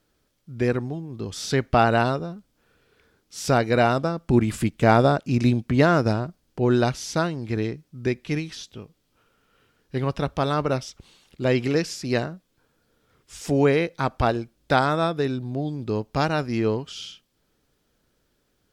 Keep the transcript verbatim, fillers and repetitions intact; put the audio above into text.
del mundo, separada, sagrada, purificada y limpiada por la sangre de Cristo. En otras palabras, la iglesia fue apartada del mundo para Dios